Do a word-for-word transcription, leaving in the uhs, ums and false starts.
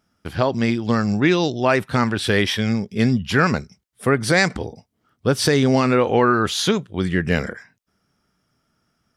have helped me learn real-life conversation in German. For example, let's say you wanted to order soup with your dinner.